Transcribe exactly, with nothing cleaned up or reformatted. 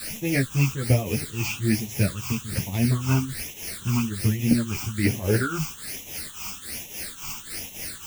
thing I think about with oysters is that like they can climb on them, and when you're breeding them, it can be harder.